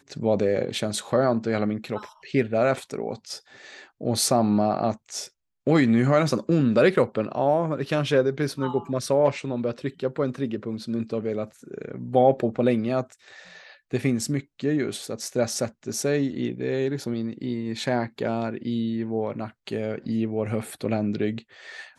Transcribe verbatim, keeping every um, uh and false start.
vad det känns skönt och hela min kropp pirrar efteråt. Och samma att oj, nu har jag nästan ondare i kroppen. Ja, det kanske är det precis som när du går på massage och någon börjar trycka på en triggerpunkt som du inte har velat vara på på länge. Att det finns mycket just att stress sätter sig i, det är liksom in, i käkar, i vår nacke, i vår höft och ländrygg.